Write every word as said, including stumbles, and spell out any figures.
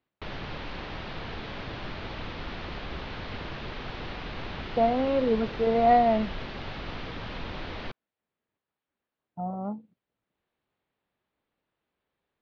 Sério, você é. Ó,